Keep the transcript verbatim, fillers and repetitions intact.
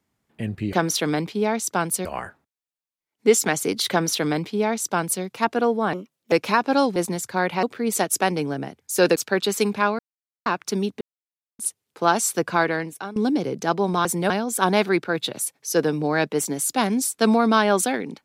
N P R comes from N P R sponsor. R. This message comes from N P R sponsor Capital One. The Capital Business Card has no preset spending limit, so there's purchasing power app to meet business. Plus, the card earns unlimited double miles on every purchase, so the more a business spends, the more miles earned.